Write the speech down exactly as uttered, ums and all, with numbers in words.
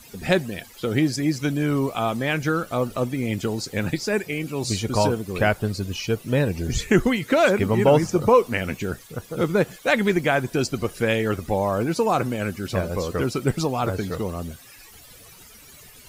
the head man. So he's he's the new uh, manager of, of the Angels. And I said Angels we should specifically. Call captains of the ship managers. We could. Give them you both. Know, he's the boat manager. That could be the guy that does the buffet or the bar. There's a lot of managers yeah, on the boat. True. There's a, there's a lot of that's things true. going on there.